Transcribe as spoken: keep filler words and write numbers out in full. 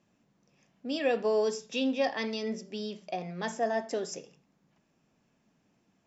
Mee Rebus Ginger Onions beef and Masala Thosai